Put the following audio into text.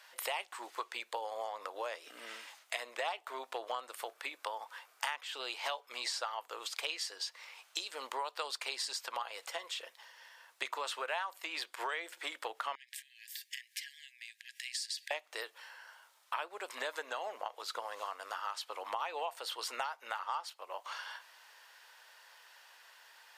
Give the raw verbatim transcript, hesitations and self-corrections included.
that group of people along the way. Mm. And that group of wonderful people actually helped me solve those cases, even brought those cases to my attention. Because without these brave people coming forth and telling me what they suspected, I would have never known what was going on in the hospital. My office was not in the hospital.